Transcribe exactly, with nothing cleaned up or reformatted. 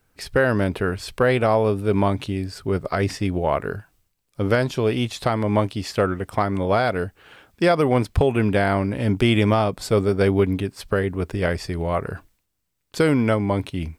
experimenter sprayed all of the monkeys with icy water. Eventually, each time a monkey started to climb the ladder, the other ones pulled him down and beat him up so that they wouldn't get sprayed with the icy water. Soon, no monkey